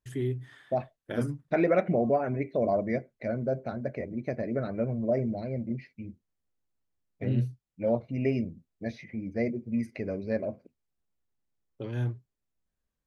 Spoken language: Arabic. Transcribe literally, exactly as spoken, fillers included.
في ايه. صح. بس فاهم. خلي بالك موضوع امريكا والعربيات الكلام ده، انت عندك امريكا تقريبا عامله لهم لاين معين بيمشي فيه، فاهمني؟ مم. اللي هو في لين ماشي فيه زي الاتوبيس كده وزي القطر. تمام.